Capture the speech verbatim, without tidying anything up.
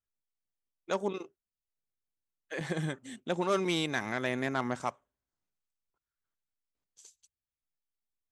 แล้วคุณแล้วคุณอ้นมีหนังอะไรแนะนำไหมครับ